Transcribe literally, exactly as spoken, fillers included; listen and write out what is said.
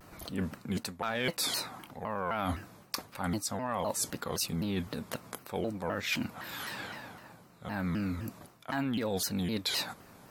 you need to buy it or uh, find it somewhere else because you need the full version. Um, and you also need